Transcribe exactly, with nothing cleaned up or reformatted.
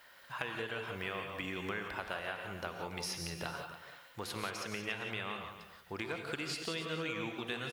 할례를 하며 미움을 받아야 한다고 믿습니다. 무슨 말씀이냐 하면 우리가 그리스도인으로 요구되는